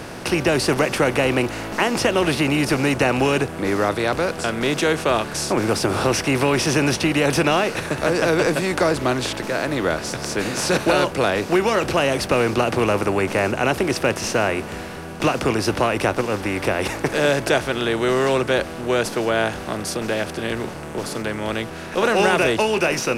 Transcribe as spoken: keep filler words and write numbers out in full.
Dose of retro gaming and technology news with me, Dan Wood. Me, Ravi Abbott. And me, Joe Fox. Oh, we've got some husky voices in the studio tonight. uh, have you guys managed to get any rest since well, uh, Play? We were at Play Expo in Blackpool over the weekend, and I think it's fair to say Blackpool is the party capital of the U K. uh, definitely. We were all a bit worse for wear on Sunday afternoon or Sunday morning. Other than all, Ravi. Day, all day Sunday.